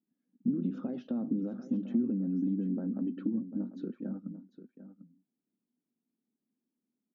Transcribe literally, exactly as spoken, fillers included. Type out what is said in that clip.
Nur die Freistaaten Sachsen und Thüringen blieben beim Abitur nach zwölf Jahren.